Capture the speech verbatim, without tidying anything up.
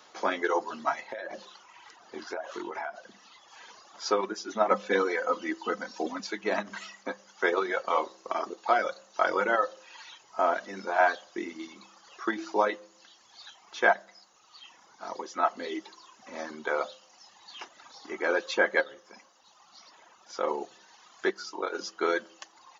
playing it over in my head exactly what happened. So this is not a failure of the equipment, but once again, failure of uh, the pilot, pilot error, uh, in that the pre-flight check uh, was not made, and uh, you got to check everything. So Bixler is good.